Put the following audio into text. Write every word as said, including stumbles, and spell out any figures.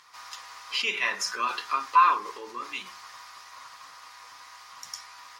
He has got a power over me.